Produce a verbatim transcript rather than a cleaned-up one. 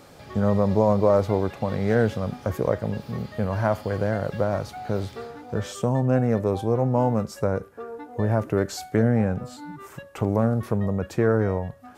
You know, I've been blowing glass over twenty years, and I'm, I feel like I'm, you know, halfway there at best, because there's so many of those little moments that we have to experience f to learn from the material